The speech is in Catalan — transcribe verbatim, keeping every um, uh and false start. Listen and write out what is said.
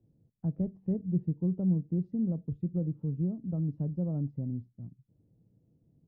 Aquest fet dificulta moltíssim la possible difusió del missatge valencianista.